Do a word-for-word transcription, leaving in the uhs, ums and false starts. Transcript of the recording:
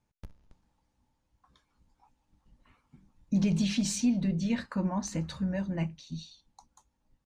Il est difficile de dire comment cette rumeur naquit.